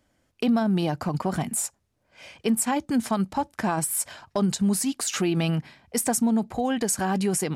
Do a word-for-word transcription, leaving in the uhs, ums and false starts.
Immer mehr Konkurrenz. In Zeiten von Podcasts und Musikstreaming ist das Monopol des Radios im